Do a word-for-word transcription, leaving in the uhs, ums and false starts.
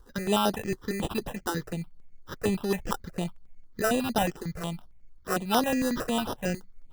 and large at the cruise ship is bacon, sprinkled with paprika. Lay the bacon pan. Add one onion sliced thin,